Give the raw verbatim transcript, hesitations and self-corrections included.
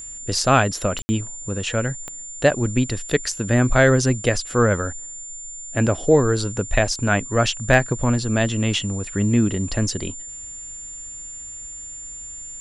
Besides, thought he, with a shudder, that would be to fix the vampire as a guest forever, and the horrors of the past night rushed back upon his imagination with renewed intensity.